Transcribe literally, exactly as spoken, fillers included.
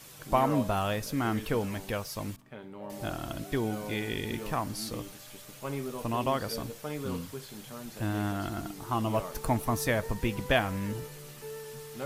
Bamberg som är en komiker som uh, dog i cancer för några dagar sedan. Mm. Uh, han har varit konferenser på Big Ben